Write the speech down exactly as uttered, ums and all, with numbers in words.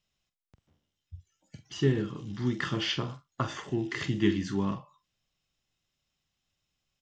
Pierres, boue et crachats, affronts, cris dérisoires